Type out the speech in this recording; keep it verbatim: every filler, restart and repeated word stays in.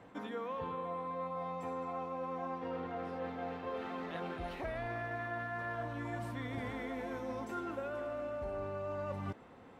with yours. And can you feel the love?